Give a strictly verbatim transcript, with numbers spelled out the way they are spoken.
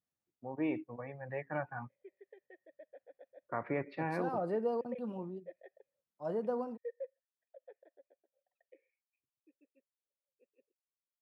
Movie तो वही मैं देख रहा था। काफी अच्छा है अच्छा, वो। अजय देवगन की मूवी। अजय देवगन